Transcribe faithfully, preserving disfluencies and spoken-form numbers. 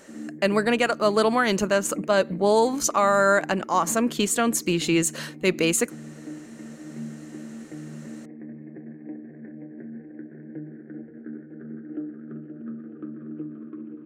And we're going to get a little more into this, but wolves are an awesome keystone species. They basically...